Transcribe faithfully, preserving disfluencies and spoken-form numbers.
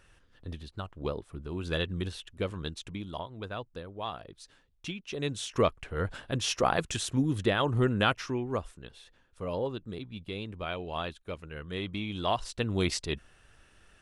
And it is not well for those that administer governments to be long without their wives. Teach and instruct her, and strive to smooth down her natural roughness, for all that may be gained by a wise governor may be lost and wasted.